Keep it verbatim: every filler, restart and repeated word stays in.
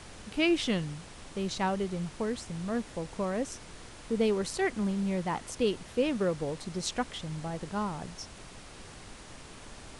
Vacation!" they shouted in hoarse and mirthful chorus, for they were certainly near that state favorable to destruction by the gods.